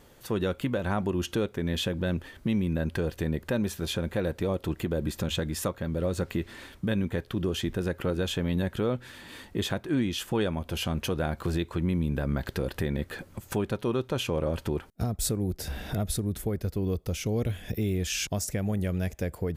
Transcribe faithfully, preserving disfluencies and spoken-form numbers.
Hogy a kiberháborús történésekben mi minden történik. Természetesen a Keleti Artúr kiberbiztonsági szakember az, aki bennünket tudósít ezekről az eseményekről, és hát ő is folyamatosan csodálkozik, hogy mi minden megtörténik. Folytatódott a sor, Artúr? Abszolút, abszolút folytatódott a sor, és azt kell mondjam nektek, hogy